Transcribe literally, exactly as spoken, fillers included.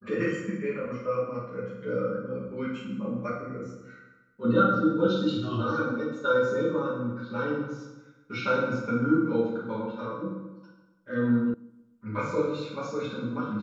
Der ist den am Start hat, der Typ, der immer Brötchen am Backen ist. Und ja, deswegen wollte ich dich Genau. fragen, jetzt da ich selber ein kleines, bescheidenes Vermögen aufgebaut habe, ähm, was soll ich, was soll ich damit machen?